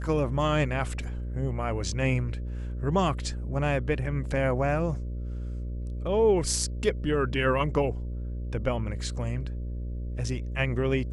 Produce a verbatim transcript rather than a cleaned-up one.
uncle of mine, after whom I was named, remarked when I bid him farewell. "Oh, skip your dear uncle," the bellman exclaimed, as he angrily